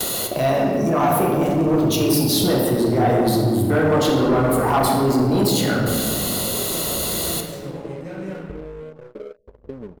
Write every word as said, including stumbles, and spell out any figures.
And, you know, I think and you look at Jason Smith, who's a guy who's, who's very much in the running for House Ways and Means Chair.